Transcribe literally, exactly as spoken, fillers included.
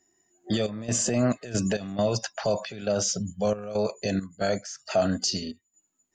Wyomissing is the most populous borough in Berks County.